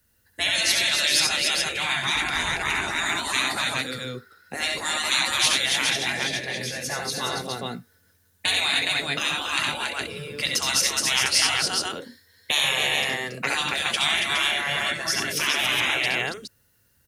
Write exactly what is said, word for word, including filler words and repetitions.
Maybe it's because there's something that we don't haiku. I think we're on haiku. That sounds fun. fun. Anyway, anyway, I will let you get to listen to the episode. And I hope you enjoy it.